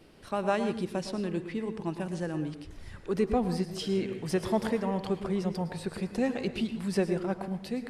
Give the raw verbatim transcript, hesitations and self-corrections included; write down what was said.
travaille et qui façonne le cuivre pour en faire des alambics. Au départ, vous, étiez, vous êtes rentré dans l'entreprise en tant que secrétaire et puis vous avez raconté